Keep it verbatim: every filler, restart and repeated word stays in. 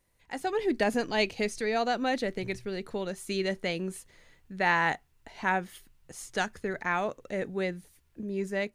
As someone who doesn't like history all that much, I think it's really cool to see the things that have stuck throughout it with music